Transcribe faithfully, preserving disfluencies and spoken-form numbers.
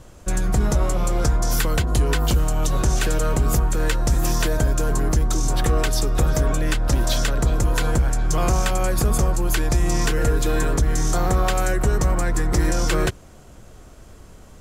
Fuck your drama, quero respeito. Quero dormir bem com uma escola, sou tão elite, bitch. Mas não só você, ninguém. I grab my mic and give up.